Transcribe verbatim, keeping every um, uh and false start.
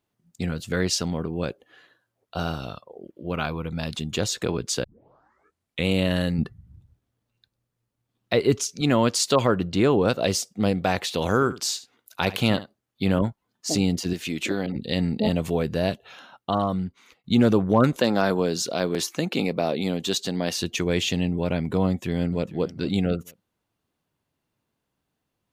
You know, it's very similar to what uh, what I would imagine Jessica would say. And it's, you know, it's still hard to deal with. I, my back still hurts. I can't, you know, see into the future and, and, and avoid that. Um, you know, the one thing I was, I was thinking about, you know, just in my situation and what I'm going through and what, what the, you know,